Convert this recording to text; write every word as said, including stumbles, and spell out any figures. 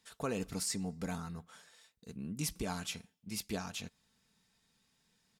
Qual è il prossimo brano? Eh, dispiace, dispiace.